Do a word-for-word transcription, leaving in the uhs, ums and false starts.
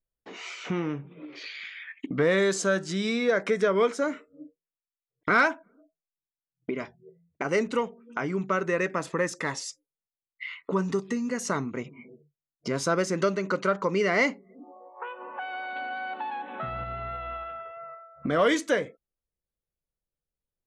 Hmm. ¿Ves allí aquella bolsa? ¿Ah? Mira, adentro hay un par de arepas frescas. Cuando tengas hambre, ya sabes en dónde encontrar comida, ¿eh? ¿Me oíste?